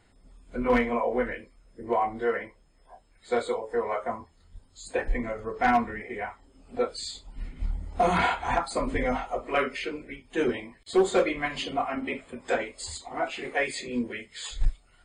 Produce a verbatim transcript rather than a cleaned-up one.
annoying a lot of women with what I'm doing, because I sort of feel like I'm stepping over a boundary here that's uh, perhaps something a, a bloke shouldn't be doing. It's also been mentioned that I'm big for dates. I'm actually eighteen weeks